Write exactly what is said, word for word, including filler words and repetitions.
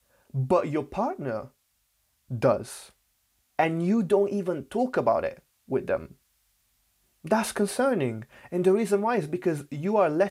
but your partner does, and you don't even talk about it with them. That's concerning. And the reason why is because you are letting